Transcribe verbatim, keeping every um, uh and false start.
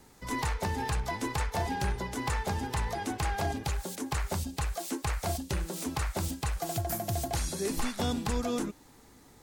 رفیقم برو